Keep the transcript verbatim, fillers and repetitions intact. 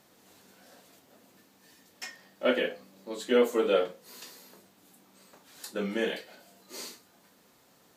Okay, let's go for the the minute.